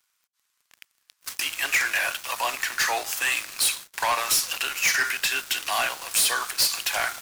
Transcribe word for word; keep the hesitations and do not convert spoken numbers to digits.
The Internet of Uncontrolled Things brought us a distributed denial of service attack